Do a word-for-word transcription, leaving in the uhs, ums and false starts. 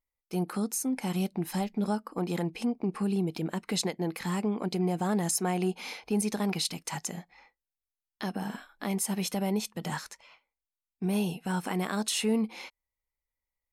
Den kurzen, karierten Faltenrock und ihren pinken Pulli mit dem abgeschnittenen Kragen und dem Nirvana-Smiley, den sie dran gesteckt hatte. Aber eins habe ich dabei nicht bedacht. May war auf eine Art schön,